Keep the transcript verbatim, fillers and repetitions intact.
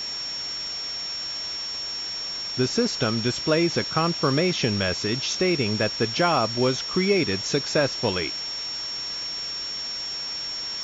The system displays a confirmation message stating that the job was created successfully.